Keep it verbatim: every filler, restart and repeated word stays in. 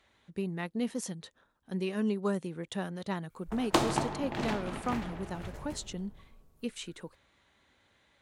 been magnificent, and the only worthy return that Anna could make was to take Darrow from her without a question, if she took